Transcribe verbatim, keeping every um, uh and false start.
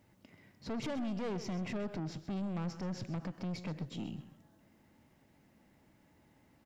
Social media is central to Spin Master's marketing strategy.